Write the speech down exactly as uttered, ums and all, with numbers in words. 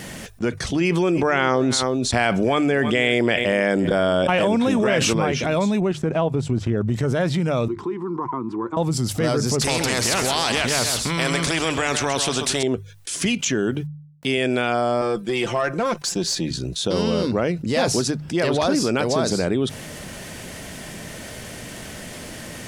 The Cleveland Browns have won their game, and uh, I only and wish, Mike, I only wish that Elvis was here, because as you know, the Cleveland Browns were Elvis's favorite was football team. Yes, squad. Yes, yes. Mm-hmm. And the Cleveland Browns were also the team featured in uh, the Hard Knocks this season. So, mm. uh, right? Yes. Was it? Yeah, it, it was, was Cleveland, not it Cincinnati. It was.